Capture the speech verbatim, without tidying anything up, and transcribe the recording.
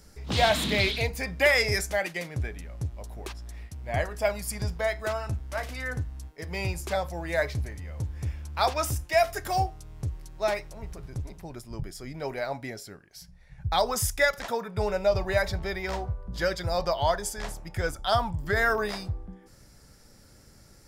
Yasuke, and today it's not a gaming video, of course. Now, every time you see this background right here, it means time for a reaction video. I was skeptical. Like, let me put this, let me pull this a little bit so you know that I'm being serious. I was skeptical to doing another reaction video, judging other artists, because I'm very,